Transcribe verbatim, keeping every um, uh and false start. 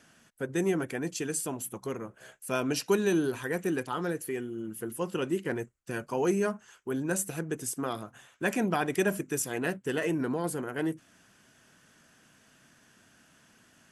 فالدنيا ما كانتش لسه مستقرة. فمش كل الحاجات اللي اتعملت في ال- في الفترة دي كانت قوية والناس تحب تسمعها. لكن بعد كده في التسعينات تلاقي ان معظم اغاني